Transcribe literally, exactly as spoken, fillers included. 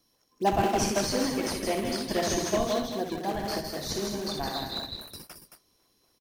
La participació en aquests premis pressuposa la total acceptació de les bases.